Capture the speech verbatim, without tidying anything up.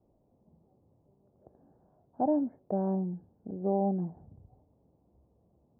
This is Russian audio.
рамштайн зоны